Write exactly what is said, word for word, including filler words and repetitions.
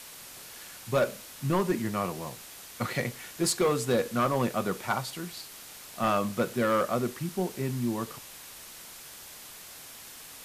But know that you're not alone, okay? This goes that not only other pastors, um, but there are other people in your